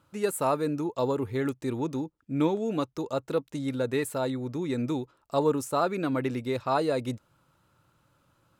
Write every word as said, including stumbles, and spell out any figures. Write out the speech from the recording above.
ವ್ಯಕ್ತಿಯ ಸಾವೆಂದು ಅವರು ಹೇಳುತ್ತಿರುವುದು ನೋವು ಮತ್ತು ಅತೃಪ್ತಿಯಿಲ್ಲದೆ ಸಾಯುವುದು ಎಂದು ಅವರು ಸಾವಿನ ಮಡಿಲಿಗೆ ಹಾಯಾಗಿ